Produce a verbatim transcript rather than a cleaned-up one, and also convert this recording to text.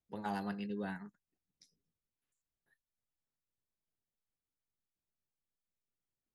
pengalaman ini Bang.